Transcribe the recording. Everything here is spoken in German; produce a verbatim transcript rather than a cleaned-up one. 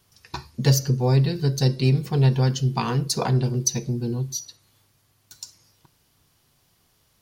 Das Gebäude wird seitdem von der Deutschen Bahn zu anderen Zwecken benutzt.